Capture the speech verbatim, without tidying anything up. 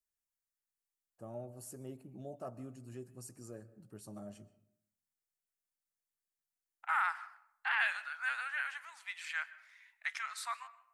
Então você meio que monta a build do jeito que você quiser do personagem. Ah, é, eu, eu, eu já vi uns vídeos já. É que eu só não.